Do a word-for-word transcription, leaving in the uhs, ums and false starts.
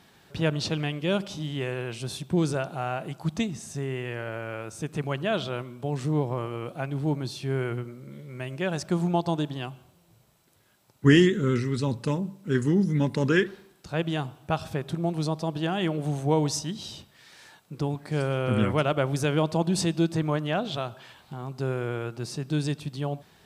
Pierre-Michel Menger, qui, euh, je suppose, a, a écouté ces, euh, ces témoignages. Bonjour euh, à nouveau, Monsieur Menger. Est-ce que vous m'entendez bien? Oui, euh, je vous entends. Et vous, vous m'entendez? Très bien, parfait. Tout le monde vous entend bien et on vous voit aussi. Donc euh, voilà, bah, vous avez entendu ces deux témoignages hein, de, de ces deux étudiants